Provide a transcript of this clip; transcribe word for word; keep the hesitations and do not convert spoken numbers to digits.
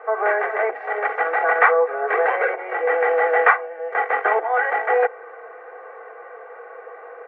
Conversation sometimes overrated. Don't wanna see